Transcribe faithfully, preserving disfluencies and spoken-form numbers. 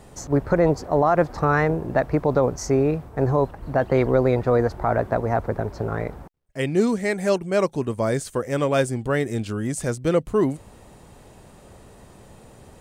We put in a lot of time that people don't see and hope that they really enjoy this product that we have for them tonight. A new handheld medical device for analyzing brain injuries has been approved